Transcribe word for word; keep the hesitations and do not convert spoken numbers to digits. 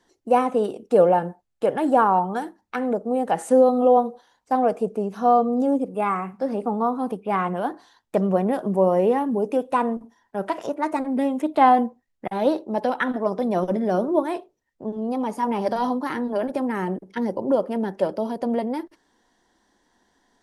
Da thì kiểu là kiểu nó giòn á, ăn được nguyên cả xương luôn. Xong rồi thịt thì thơm như thịt gà, tôi thấy còn ngon hơn thịt gà nữa. Chấm với nước với á, muối tiêu chanh, rồi cắt ít lá chanh lên phía trên. Đấy, mà tôi ăn một lần tôi nhớ đến lớn luôn ấy. Ừ, nhưng mà sau này thì tôi không có ăn nữa, nói chung là ăn thì cũng được nhưng mà kiểu tôi hơi tâm linh á.